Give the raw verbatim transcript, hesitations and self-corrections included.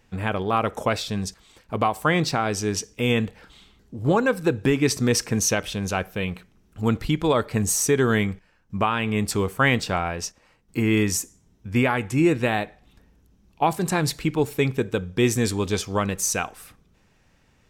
and had a lot of questions about franchises. And one of the biggest misconceptions, I think, when people are considering buying into a franchise is the idea that oftentimes people think that the business will just run itself.